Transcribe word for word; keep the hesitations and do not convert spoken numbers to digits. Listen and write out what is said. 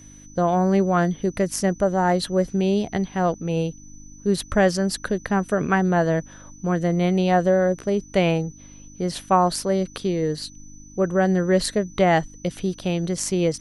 the only one who could sympathize with me and help me, whose presence could comfort my mother more than any other earthly thing, is falsely accused, would run the risk of death if he came to see his